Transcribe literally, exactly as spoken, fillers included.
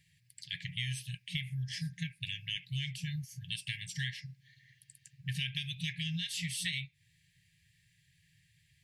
I could use the keyboard shortcut, but I'm not going to for this demonstration. If I double click on this, you see